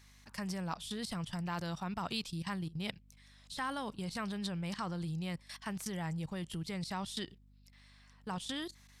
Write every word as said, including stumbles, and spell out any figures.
看见老师想传达的环保议题和理念，沙漏也象征着美好的理念和自然也会逐渐消逝。老师